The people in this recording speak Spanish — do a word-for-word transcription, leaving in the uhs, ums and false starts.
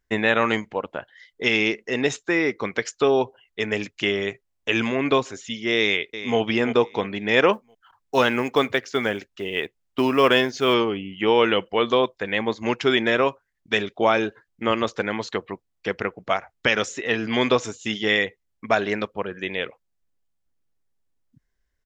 dinero no importa. Eh, en este contexto en el que el mundo se sigue moviendo con dinero, o en un contexto en el que tú, Lorenzo, y yo, Leopoldo, tenemos mucho dinero del cual no nos tenemos que, pre- que preocupar, pero sí, el mundo se sigue valiendo por el dinero.